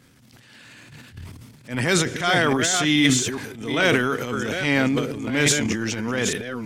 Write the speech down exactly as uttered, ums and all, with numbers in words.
And Hezekiah received the letter of the hand of the messengers and read it.